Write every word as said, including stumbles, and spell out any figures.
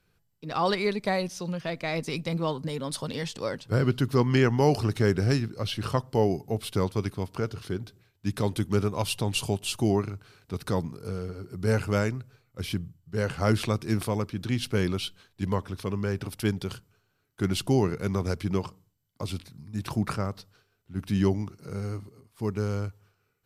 In alle eerlijkheid, zonder gekheid, ik denk wel dat Nederland gewoon eerst wordt. We hebben natuurlijk wel meer mogelijkheden. Hè? Als je Gakpo opstelt, wat ik wel prettig vind, die kan natuurlijk met een afstandsschot scoren. Dat kan uh, Bergwijn. Als je Berghuis laat invallen, heb je drie spelers die makkelijk van een meter of twintig kunnen scoren. En dan heb je nog, als het niet goed gaat, Luc de Jong uh, voor, de,